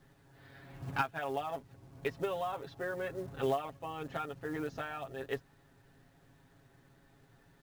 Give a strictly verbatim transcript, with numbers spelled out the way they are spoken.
I've had a lot of, it's been a lot of experimenting and a lot of fun trying to figure this out, and it, it's